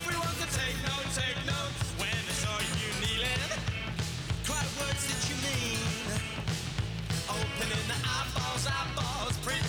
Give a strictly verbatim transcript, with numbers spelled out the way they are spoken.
We want to take note, take note when I saw you kneeling. Quite words that you mean. Opening the eyeballs, eyeballs, print